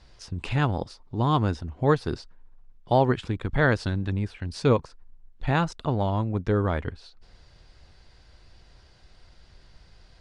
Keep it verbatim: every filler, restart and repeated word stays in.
some camels, llamas, and horses, all richly caparisoned in eastern silks, passed along with their riders.